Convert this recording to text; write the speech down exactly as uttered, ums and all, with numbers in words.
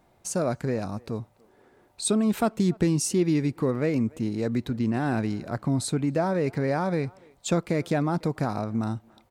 sarà creato. Sono infatti i pensieri ricorrenti e abitudinari a consolidare e creare ciò che è chiamato karma,